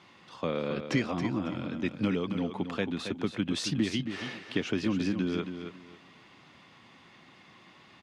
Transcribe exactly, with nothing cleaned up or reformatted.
euh, terrain euh, d'ethnologue, donc auprès de ce peuple de Sibérie qui a choisi, on le disait, de